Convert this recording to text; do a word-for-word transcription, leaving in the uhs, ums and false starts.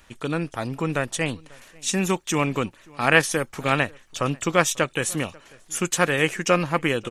이끄는 반군 단체인 신속지원군 알에스에프 간의 전투가 시작됐으며 수차례의 휴전 합의에도